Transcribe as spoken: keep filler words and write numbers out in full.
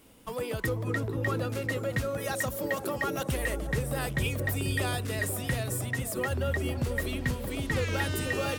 àwọn èèyàn tó burúkú wọn lọ méje méje ó yà sọ fún wọn kọ́ máa lọ kẹrẹ̀. It's a gifty and a C L C, this one no be movie movie tó bá ti wọ́n.